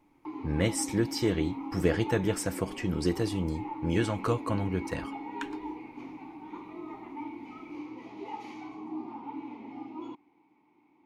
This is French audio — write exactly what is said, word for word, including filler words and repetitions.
Mess Lethierry pouvait rétablir sa fortune aux États-Unis, mieux encore qu'en Angleterre.